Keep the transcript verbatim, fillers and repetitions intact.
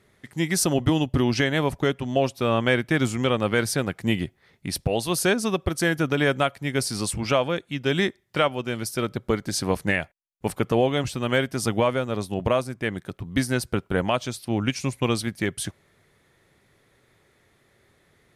книги са мобилно приложение, в което можете да намерите резюмирана версия на книги. Използва се, за да прецените дали една книга си заслужава и дали трябва да инвестирате парите си в нея. В каталога им ще намерите заглавия на разнообразни теми, като бизнес, предприемачество, личностно развитие, психология.